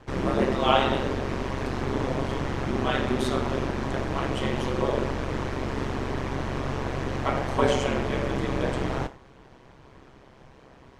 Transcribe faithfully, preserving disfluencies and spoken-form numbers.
Or they glide in. You might do something that might change the world. But question everything that you have.